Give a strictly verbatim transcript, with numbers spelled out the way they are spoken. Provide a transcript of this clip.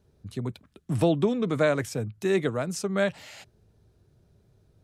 Je moet voldoende beveiligd zijn tegen ransomware.